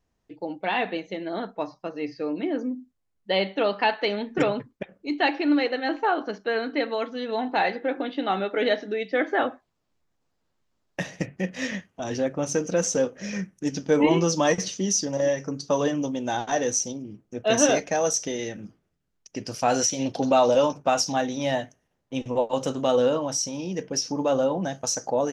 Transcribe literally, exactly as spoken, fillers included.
comprar, eu pensei, não, eu posso fazer isso eu mesmo. Daí trocar tem um tronco e tá aqui no meio da minha sala, tô esperando ter força de vontade para continuar meu projeto do It Yourself. Haja concentração. E tu pegou Sim. um dos mais difíceis, né? Quando tu falou em luminária, assim, eu pensei uhum. aquelas que, que tu faz assim com balão, tu passa uma linha em volta do balão, assim, depois fura o balão, né? Passa cola